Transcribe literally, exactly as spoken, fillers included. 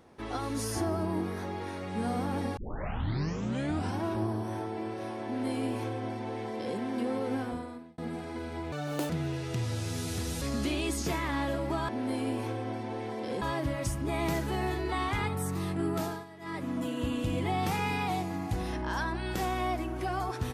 I'm so lost. You hold me in your arms. This shadow of me, others never match what I needed. I'm letting go.